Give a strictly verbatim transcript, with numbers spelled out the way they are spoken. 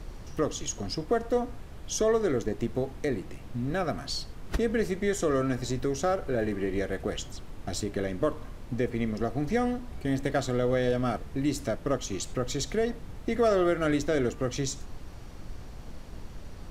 proxies con su puerto, solo de los de tipo Elite, nada más. Y en principio solo necesito usar la librería requests, así que la importo. Definimos la función, que en este caso le voy a llamar lista proxies proxy scrape, y que va a devolver una lista de los proxies